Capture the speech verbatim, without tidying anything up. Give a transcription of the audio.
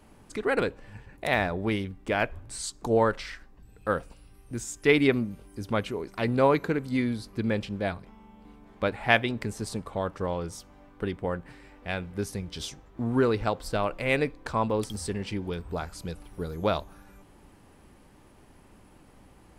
Let's get rid of it. And we've got Scorch Earth. This stadium is my choice. I know I could have used Dimension Valley, but having consistent card draw is pretty important. And this thing just really helps out, and it combos in synergy with Blacksmith really well.